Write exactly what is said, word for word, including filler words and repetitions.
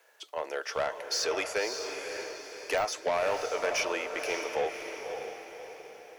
On their track Silly Thing, Gas Wild eventually became the Volt.